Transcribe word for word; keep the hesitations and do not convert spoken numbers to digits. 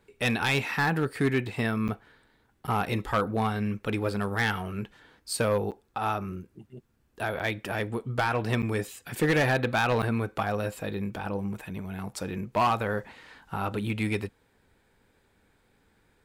And I had recruited him uh, in part one, but he wasn't around. So um, I, I, I battled him with... I figured I had to battle him with Byleth. I didn't battle him with anyone else. I didn't bother. Uh, but you do get the...